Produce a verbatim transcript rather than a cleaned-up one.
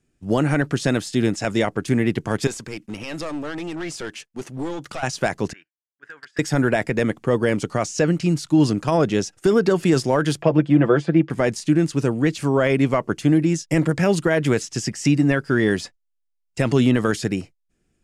one hundred percent of students have the opportunity to participate in hands-on learning and research with world-class faculty. With over six hundred academic programs across seventeen schools and colleges, Philadelphia's largest public university provides students with a rich variety of opportunities and propels graduates to succeed in their careers. Temple University.